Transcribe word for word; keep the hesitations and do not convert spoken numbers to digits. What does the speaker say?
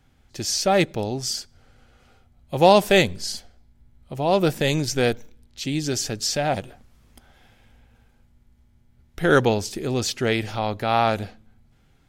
disciples of all things, of all the things that Jesus had said. Parables to illustrate how God